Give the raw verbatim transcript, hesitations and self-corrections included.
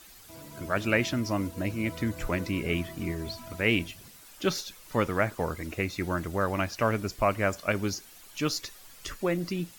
Congratulations on making it to twenty-eight years of age. Just for the record, in case you weren't aware, when I started this podcast, I was just twenty